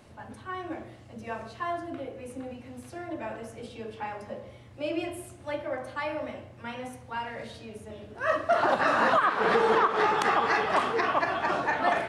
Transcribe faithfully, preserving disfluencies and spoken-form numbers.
fun time, or do you have a childhood that they seem to be concerned about this issue of childhood? Maybe it's like a retirement minus bladder issues and